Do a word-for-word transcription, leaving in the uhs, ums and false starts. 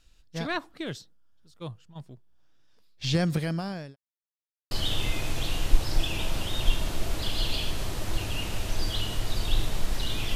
Yeah. Je who cares? Let's go. Je m'en fous. J'aime vraiment... Euh,